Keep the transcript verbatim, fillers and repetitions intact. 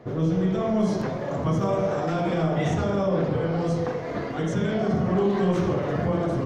Los invitamos a pasar al área de sala donde tenemos excelentes productos para que puedan